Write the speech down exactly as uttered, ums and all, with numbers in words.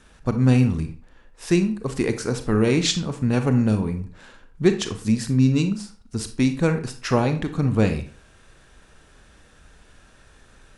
but mainly think of the exasperation of never knowing which of these meanings the speaker is trying to convey.